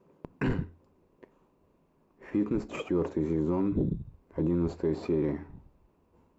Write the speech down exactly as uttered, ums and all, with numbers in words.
фитнес четвертый сезон одиннадцатая серия